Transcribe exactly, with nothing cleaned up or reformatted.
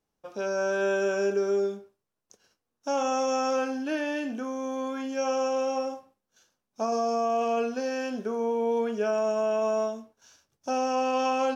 appelle. Alléluia, Alléluia, Alléluia.